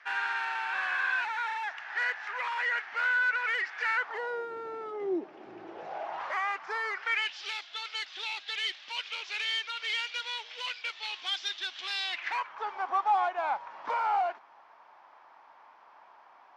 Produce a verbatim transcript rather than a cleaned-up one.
It's Ryan Bird on his debut! fourteen minutes left on the clock and he bundles it in on the end of a wonderful passage of play. Captain the provider, Bird!